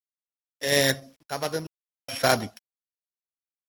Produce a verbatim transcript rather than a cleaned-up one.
Estava é, dando, sabe?